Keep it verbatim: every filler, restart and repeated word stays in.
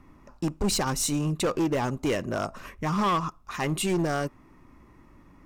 一不小心就一两点了。然后韩剧呢